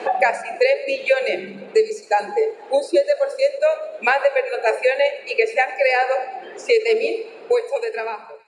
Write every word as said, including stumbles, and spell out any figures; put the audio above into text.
casi tres millones de visitantes, un siete por ciento más de pernoctaciones y que se han creado siete mil puestos de trabajo.